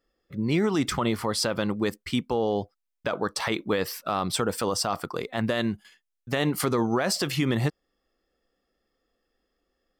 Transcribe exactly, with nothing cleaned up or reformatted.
nearly twenty-four seven with people that we're tight with um, sort of philosophically. And then, then for the rest of human history,